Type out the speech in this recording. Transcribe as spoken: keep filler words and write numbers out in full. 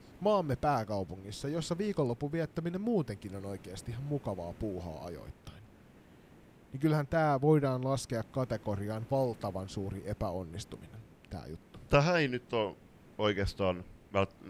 maamme pääkaupungissa, jossa viikonlopun viettäminen muutenkin on oikeasti ihan mukavaa puuhaa ajoittain. Niin kyllähän tää voidaan laskea kategoriaan valtavan suuri epäonnistuminen, tää juttu. Tähän ei nyt ole oikeastaan vält-